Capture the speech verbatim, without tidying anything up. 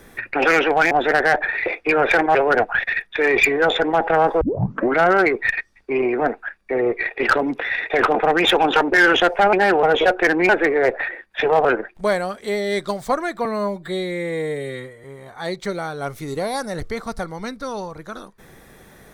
Nosotros suponíamos que acá iba a ser más, bueno, se decidió hacer más trabajo acumulado y, y bueno, eh, el, com, el compromiso con San Pedro ya está, y bueno, ya termina, así que se va a volver. Bueno, eh, conforme con lo que eh, ha hecho la, la Anfidriaga en el Espejo hasta el momento, Ricardo.